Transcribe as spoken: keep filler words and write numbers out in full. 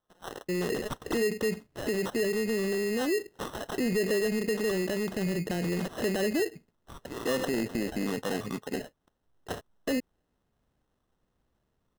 le explicaré sobre un animal y que te voy a hacerte preguntas y acercarle. ¿Te parece? Sí, sí, sí, me parece.